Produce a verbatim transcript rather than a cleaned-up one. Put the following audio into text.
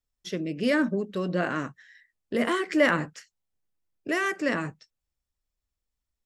שמגיע הוא תודעה. לאט לאט, לאט לאט.